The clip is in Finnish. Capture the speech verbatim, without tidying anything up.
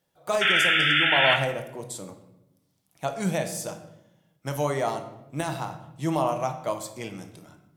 Kaiken sen, mihin Jumala on heidät kutsunut. Ja yhdessä me voidaan nähdä Jumalan rakkaus ilmentymään.